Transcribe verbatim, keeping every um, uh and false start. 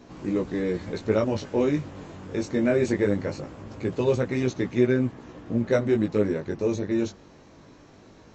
Y lo que esperamos hoy es que nadie se quede en casa, que todos aquellos que quieren un cambio en Vitoria, que todos aquellos